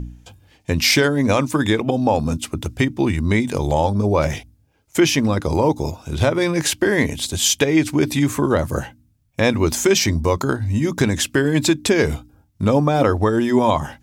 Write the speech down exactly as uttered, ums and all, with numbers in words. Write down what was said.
and sharing unforgettable moments with the people you meet along the way. Fishing like a local is having an experience that stays with you forever. And with Fishing Booker, you can experience it too, no matter where you are.